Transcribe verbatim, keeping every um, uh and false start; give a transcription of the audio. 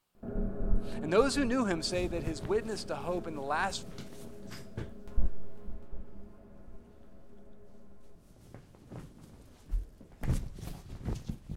And those who knew him say that his witness to hope in the last